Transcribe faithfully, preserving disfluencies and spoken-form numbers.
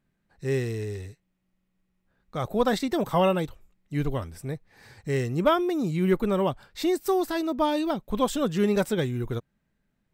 えー、が交代していても変わらないというところなんですね。えー、にばんめに有力なのは、新総裁の場合は今年のじゅうにがつが有力だ。